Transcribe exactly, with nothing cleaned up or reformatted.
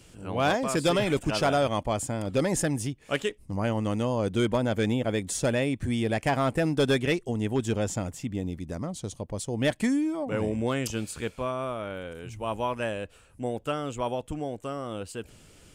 Ouais, c'est demain le coup de chaleur en passant. Demain, samedi. OK. Ouais, on en a deux bonnes à venir avec du soleil, puis la quarantaine de degrés au niveau du ressenti, bien évidemment. Ce sera pas ça au mercure. Ben, mais... au moins, je ne serai pas... Euh, je vais avoir de, mon temps, je vais avoir tout mon temps euh, cette